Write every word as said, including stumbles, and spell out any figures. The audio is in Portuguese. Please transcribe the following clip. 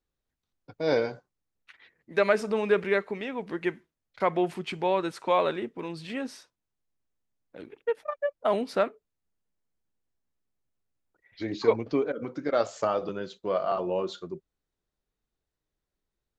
É. Ainda mais todo mundo ia brigar comigo, porque acabou o futebol da escola ali por uns dias. Eu não ia falar não, sabe? E Gente, é co- muito, é muito engraçado, né? Tipo, a, a lógica do